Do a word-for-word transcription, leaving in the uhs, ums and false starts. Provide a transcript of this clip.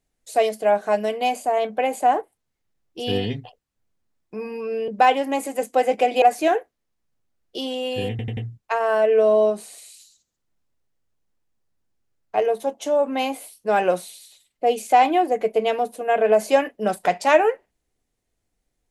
años trabajando en esa empresa y Sí, mm, varios meses después de que él llegó y sí. a los, a los ocho meses, no, a los seis años de que teníamos una relación, nos cacharon